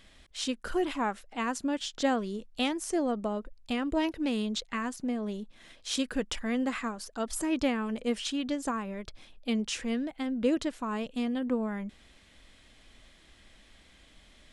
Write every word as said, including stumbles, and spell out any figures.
She could have as much jelly and syllabub and blancmange as Millie. She could turn the house upside down if she desired, and trim and beautify and adorn.